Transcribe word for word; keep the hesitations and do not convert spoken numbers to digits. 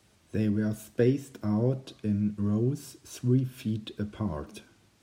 They were spaced out in rows three feet apart.